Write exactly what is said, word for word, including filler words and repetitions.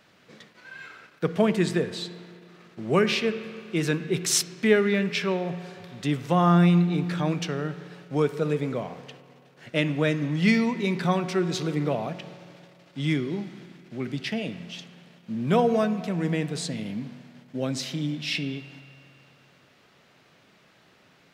The point is this: worship is an experiential, divine encounter with the living God. And when you encounter this living God, you will be changed. No one can remain the same once he, she